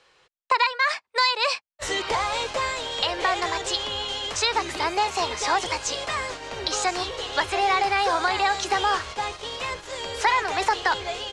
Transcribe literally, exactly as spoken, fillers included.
ただいまノエル。円盤の街、中学さんねん生の少女たち、一緒に忘れられない思い出を刻もう。空のメソッド。